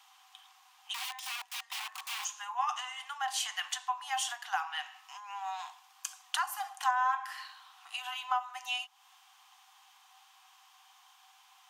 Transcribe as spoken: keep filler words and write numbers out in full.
Jakie wróż było? Yy, numer siedem. Czy pomijasz reklamy? Yy, czasem tak, jeżeli mam mniej